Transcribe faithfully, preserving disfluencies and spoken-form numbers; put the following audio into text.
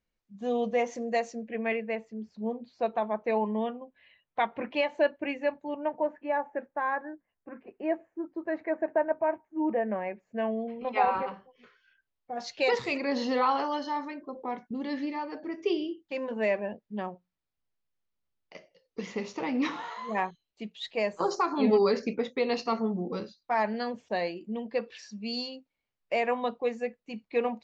do décimo, décimo primeiro e décimo segundo, só estava até o nono, pá, porque essa, por exemplo, não conseguia acertar, porque esse tu tens que acertar na parte dura, não é? Senão não vai haver. Yeah. Pá, esquece. Mas, regra geral, ela já vem com a parte dura virada para ti. Quem me dera, não. Isso é estranho. Yeah. Tipo, esquece. Elas estavam Eu- boas, tipo, as penas estavam boas. Pá, não sei, nunca percebi. Era uma coisa que, tipo, que eu não